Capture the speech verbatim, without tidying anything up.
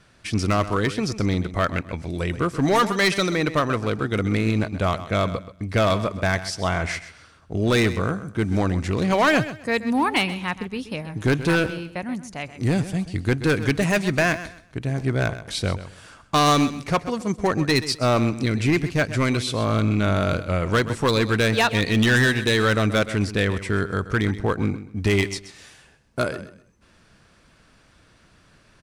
and operations at the Maine Department of Labor. For more information on the Maine Department of Labor, go to maine.gov backslash labor. Good morning, Julie. How are you? Good morning. Happy to be here. Good to, Happy Veterans Day. Yeah, thank you. Good to good to have you back. Good to have you back. So, a um, couple of important dates. Um, you know, Jeannie Paquette joined us on uh, uh, right before Labor Day, yep. and, and you're here today right on Veterans Day, which are, are pretty important dates. Uh,